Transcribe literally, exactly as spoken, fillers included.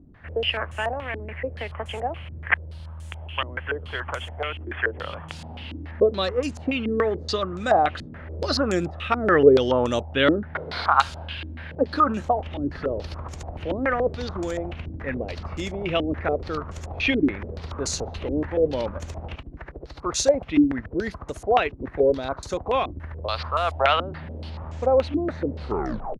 The short final, runway three, clear touch and go. Runway three, clear touch and go, two zero Charlie. But my eighteen-year-old son Max wasn't entirely alone up there. I couldn't help myself, flying off his wing in my T V helicopter, shooting this historical moment. For safety, we briefed the flight before Max took off. What's up, brothers? But I was most impressed